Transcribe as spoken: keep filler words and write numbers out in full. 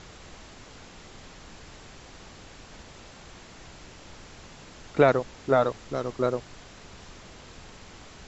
Claro, claro, claro, claro.